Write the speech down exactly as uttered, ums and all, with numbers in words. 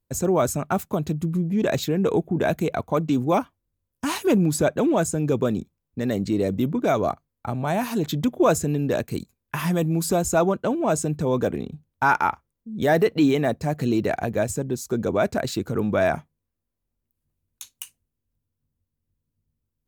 gasar wasan AFCON ta dubu biyu da ashirin da uku da aka yi a Cote d'Ivoire, Ahmed Musa ɗan wasan gaba ne na Najeriya bai buga ba, amma ya halarci duk wasannin da aka yi. Ahmed Musa sabon ɗan wasan tawagar ne. A'a, ya daɗe yana taka leda a gasar da suka gabata a shekarun baya.